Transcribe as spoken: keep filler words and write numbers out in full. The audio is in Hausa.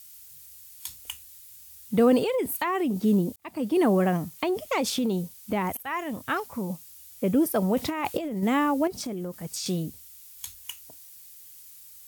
Da wani irin tsarin gini aka gina wurin? An gina shi ne da tsarin Angkor da dutsen wuta irin na wancan lokaci.